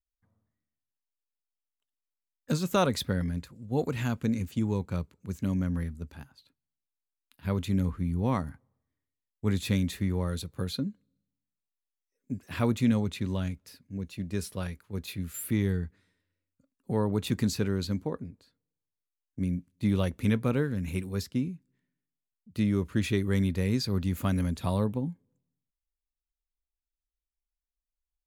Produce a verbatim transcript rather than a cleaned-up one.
As a thought experiment, what would happen if you woke up with no memory of the past? How would you know who you are? Would it change who you are as a person? How would you know what you liked, what you dislike, what you fear, or what you consider as important? I mean, do you like peanut butter and hate whiskey? Do you appreciate rainy days, or do you find them intolerable?